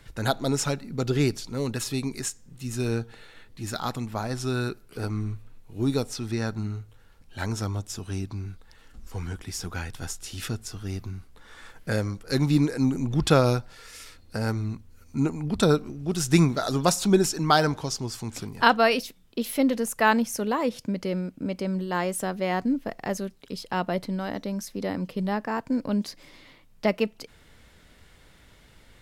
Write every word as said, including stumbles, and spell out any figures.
dann hat man es halt überdreht. Ne? Und deswegen ist diese, diese Art und Weise, ähm, ruhiger zu werden, langsamer zu reden, womöglich sogar etwas tiefer zu reden, ähm, irgendwie ein, ein guter... Ähm, ein guter, gutes Ding, also was zumindest in meinem Kosmos funktioniert. Aber ich, ich finde das gar nicht so leicht mit dem, mit dem leiser werden. Also ich arbeite neuerdings wieder im Kindergarten und da gibt